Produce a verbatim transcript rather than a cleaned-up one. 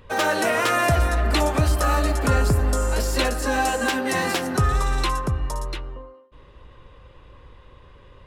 Губы стали пресным, а сердце одноместно.